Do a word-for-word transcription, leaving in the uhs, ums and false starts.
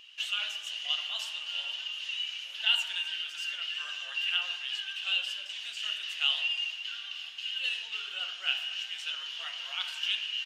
Exercise, it's a lot of muscle involved. What that's going to do is it's going to burn more calories because, as you can start to tell, I'm getting a little bit out of breath, which means that I require more oxygen.